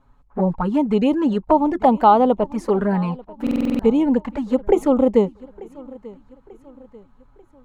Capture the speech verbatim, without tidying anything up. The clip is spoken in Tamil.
உன் பையன் திடீர்னு இப்ப வந்து தன் காதலை பத்தி சொல்றானே, பெரியவங்க கிட்ட எப்படி சொல்றது?